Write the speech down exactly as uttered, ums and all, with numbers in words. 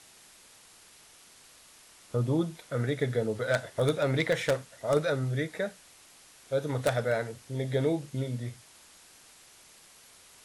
حدود أمريكا الجنوبية، حدود أمريكا الشم حدود أمريكا الولايات المتحدة يعني من الجنوب مين دي؟